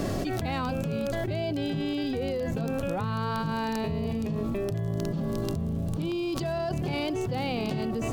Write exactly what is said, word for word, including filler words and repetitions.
He counts each penny is a crime. He just can't stand to